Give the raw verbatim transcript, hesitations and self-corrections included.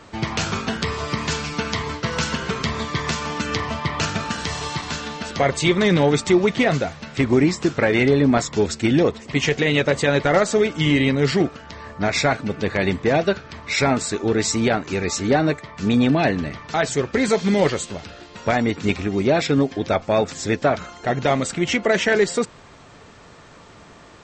Спортивные новости уикенда. Фигуристы проверили московский лед. Впечатления Татьяны Тарасовой и Ирины Жук. На шахматных олимпиадах шансы у россиян и россиянок минимальные. А сюрпризов множество. Памятник Льву Яшину утопал в цветах. Когда москвичи прощались со...